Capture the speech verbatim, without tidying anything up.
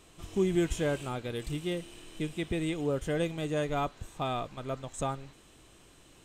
कोई भी ट्रेड ना करे, ठीक है, क्योंकि फिर ये ओवर ट्रेडिंग में जाएगा, आप हाँ, मतलब नुकसान